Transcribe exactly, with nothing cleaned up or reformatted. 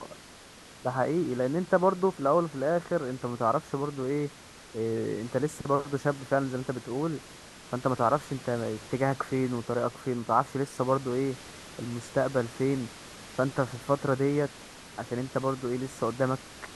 ده حقيقي، لان انت برضو في الاول وفي الاخر انت ما تعرفش برضو ايه, إيه انت لسه برضو شاب فعلا زي ما انت بتقول. فانت ما تعرفش انت اتجاهك فين وطريقك فين، ما تعرفش لسه برضو ايه المستقبل فين. فانت في الفترة ديت عشان انت برضو ايه لسه قدامك